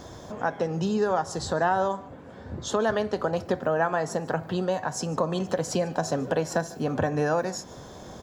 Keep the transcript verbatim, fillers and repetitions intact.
atendido, asesorado solamente con este programa de Centros PYME a cinco mil trescientas empresas y emprendedores